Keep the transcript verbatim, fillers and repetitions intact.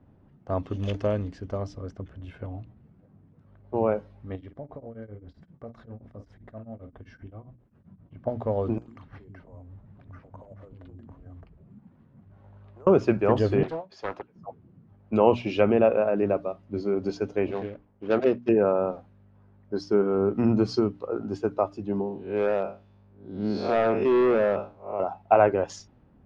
T'as un peu de montagne, et cetera. Ça reste un peu différent. Ouais. Mais j'ai pas encore, ouais, euh, ça fait pas très longtemps, enfin, ça fait qu'un an là que je suis là. J'ai pas encore euh, Mm. tout fait, tu vois. Donc, je suis encore en phase de découverte. Non, mais c'est T'es bien, déjà venu, c'est toi? c'est intéressant. Non, je suis jamais là- allé là-bas, de, ce- de cette région. Ok. J'ai jamais été euh, de, ce, de, ce, de cette partie du monde. Et, euh, et, euh, voilà, à la Grèce.